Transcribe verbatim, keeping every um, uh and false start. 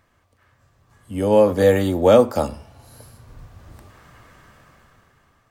You're very welcome.